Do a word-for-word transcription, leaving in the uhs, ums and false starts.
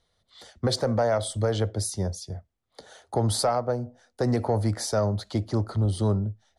Mas também à sobeja paciência. Como sabem, tenho a convicção de que aquilo que nos une